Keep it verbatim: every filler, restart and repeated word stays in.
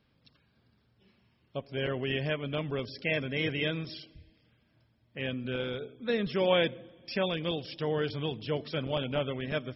Up there we have a number of Scandinavians, and uh, they enjoy telling little stories and little jokes on one another. We have the